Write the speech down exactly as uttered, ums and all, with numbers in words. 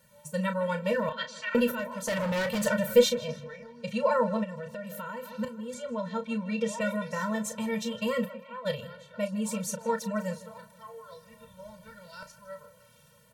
It's the number one mineral that seventy-five percent of Americans are deficient in. If you are a woman over thirty-five, magnesium will help you rediscover balance, energy, and vitality. Magnesium supports more than